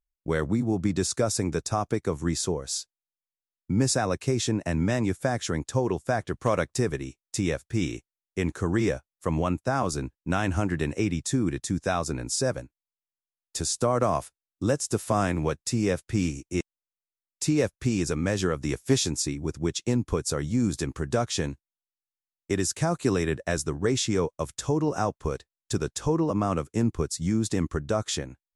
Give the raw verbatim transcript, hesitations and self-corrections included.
where we will be discussing the topic of resource misallocation and manufacturing total factor productivity, T F P, in Korea from one thousand nine hundred eighty-two to two thousand seven. To start off, let's define what T F P is. T F P is a measure of the efficiency with which inputs are used in production. It is calculated as the ratio of total output to the total amount of inputs used in production,